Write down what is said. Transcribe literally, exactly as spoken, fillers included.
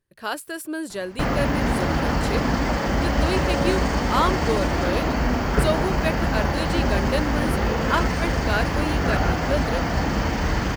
خاستس منٛز جلدی کرنٕچ ضروٗرت چھِ، تہٕ تُہۍ ہیٚکِو عام طور پٲٹھۍ ژوٚوُہ پٮ۪ٹھٕ ارتأجی گھنٹَن منٛز اکھ پٮ۪ٹھ کاروٲئی کرنہٕ خٲطرٕ۔